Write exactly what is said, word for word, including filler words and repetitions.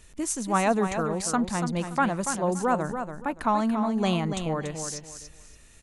This is why other turtles sometimes make fun of a slow brother by calling him a land tortoise.